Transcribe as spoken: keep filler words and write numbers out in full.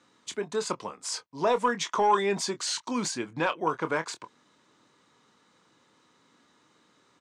disciplines. Leverage Corient's exclusive network of experts.